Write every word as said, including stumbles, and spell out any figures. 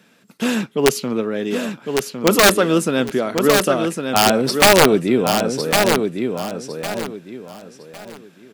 For listening to the radio. For listening to When's the last time you listened to N P R? When's the last time you listened to N P R? Uh, it was probably with you, honestly. It was probably with you, honestly. It was probably with you, honestly.